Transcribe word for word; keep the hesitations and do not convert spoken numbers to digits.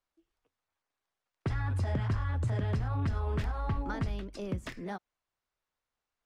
I to the I to the no, no, no. My name is No.